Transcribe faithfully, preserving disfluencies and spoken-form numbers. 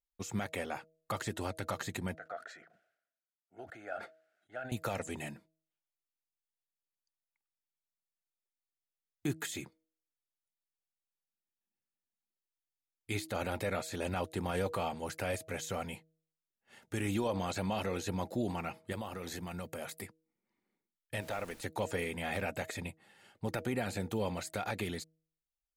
Magnus Mäkelä, kaksituhattakaksikymmentäkaksi. Lukija Jani Karvinen. Yksi. Istahdan terassille nauttimaan joka aamuista espressoani. Pyrin juomaan sen mahdollisimman kuumana ja mahdollisimman nopeasti. En tarvitse kofeiinia herätäkseni, mutta pidän sen tuomasta äkillistä